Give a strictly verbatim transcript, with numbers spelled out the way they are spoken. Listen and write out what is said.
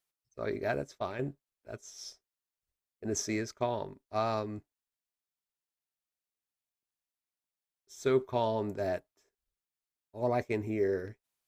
That's all you got. That's fine. That's and the sea is calm. Um, so calm that all I can hear